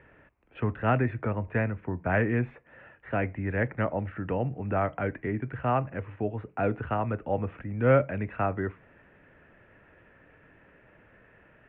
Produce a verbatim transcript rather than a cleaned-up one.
Zodra deze quarantaine voorbij is, ga ik direct naar Amsterdam om daar uit eten te gaan en vervolgens uit te gaan met al mijn vrienden. En ik ga weer